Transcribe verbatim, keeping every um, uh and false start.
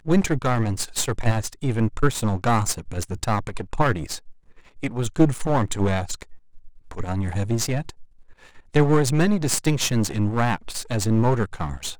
Winter garments surpassed even personal gossip as the topic at parties. It was good form to ask, "Put on your heavies yet?" There were as many distinctions in wraps as in motor cars.